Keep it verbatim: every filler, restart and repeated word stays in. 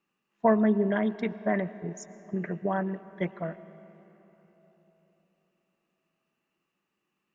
form a united benefice under one vicar.